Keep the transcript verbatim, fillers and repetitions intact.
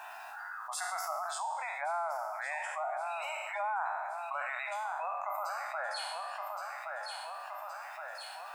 Os sequestradores obrigaram o médico a ligar para o gerente do banco para fazer um empréstimo.